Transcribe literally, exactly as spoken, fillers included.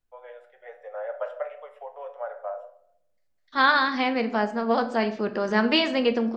हो गए उसके भेज देना, या बचपन की कोई फोटो हो तुम्हारे पास? हाँ है मेरे पास ना बहुत सारी फोटोज, हम भेज देंगे तुमको।